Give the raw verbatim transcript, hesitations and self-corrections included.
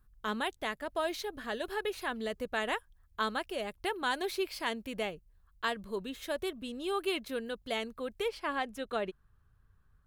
আমার টাকাপয়সা ভালোভাবে সামলাতে পারা আমাকে একটা মানসিক শান্তি দেয় আর ভবিষ্যতের বিনিয়োগের জন্য প্ল্যান করতে সাহায্য করে।